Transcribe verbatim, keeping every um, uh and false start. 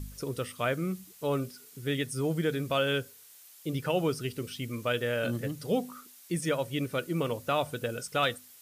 zu unterschreiben und will jetzt so wieder den Ball in die Cowboys-Richtung schieben, weil der, mhm. der Druck ist ja auf jeden Fall immer noch da für Dallas. Klar, jetzt